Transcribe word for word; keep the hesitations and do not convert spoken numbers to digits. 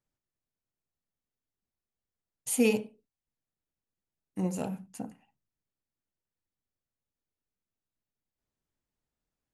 Sì, esatto.